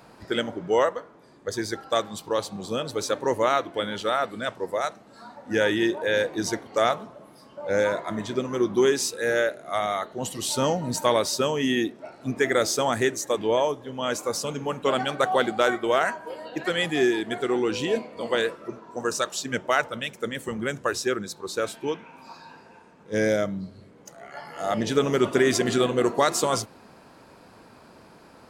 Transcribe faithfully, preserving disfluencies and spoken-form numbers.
Telêmaco Borba, vai ser executado nos próximos anos, vai ser aprovado, planejado, né, aprovado, e aí é executado. É, a medida número dois é a construção, instalação e integração à rede estadual de uma estação de monitoramento da qualidade do ar e também de meteorologia. Então vai conversar com o CIMEPAR também, que também foi um grande parceiro nesse processo todo. É, a medida número três e a medida número quatro são as